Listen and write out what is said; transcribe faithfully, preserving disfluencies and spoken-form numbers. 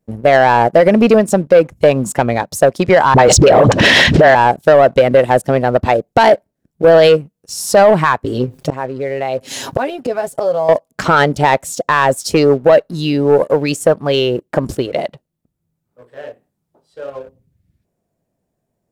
they're uh, they're going to be doing some big things coming up. So keep your eyes peeled for, uh, for what Bandit has coming down the pipe. But Willie, so happy to have you here today. Why don't you give us a little context as to what you recently completed? Okay, so